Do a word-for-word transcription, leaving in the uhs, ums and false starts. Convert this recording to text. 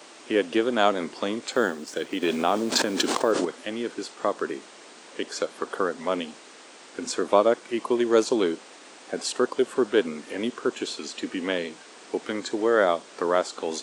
He had given out in plain terms that he did not intend to part with any of his property, except for current money, and Servadac, equally resolute, had strictly forbidden any purchases to be made, hoping to wear out the rascal's